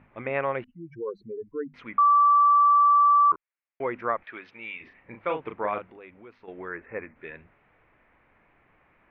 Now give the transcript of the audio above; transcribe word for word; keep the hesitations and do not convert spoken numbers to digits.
A man on a huge horse made a great sweep. The boy dropped to his knees and felt the broad blade whistle where his head had been.